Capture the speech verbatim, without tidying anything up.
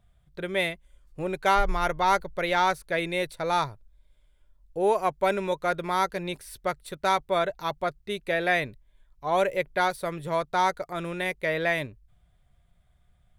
मे हुनका मारबाक प्रयास कयने छलाह, ओ अपन मोकदमाक निष्पक्षता पर आपत्ति कयलनि आओर एकटा समझौताक अनुनय कयलनि।